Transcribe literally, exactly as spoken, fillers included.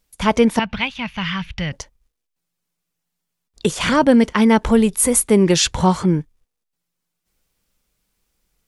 hat den Verbrecher verhaftet. Ich habe mit einer Polizistin gesprochen.